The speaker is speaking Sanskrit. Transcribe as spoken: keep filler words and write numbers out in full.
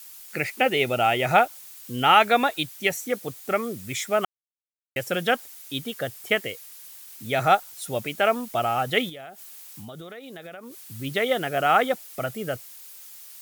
कृष्णदेवरायः नागम इत्यस्य पुत्रं विश्वनाथं व्यसृजत् इति कथ्यते, यः स्वपितरं पराजय्य मदुरैनगरं विजयनगराय प्रतिदत्त।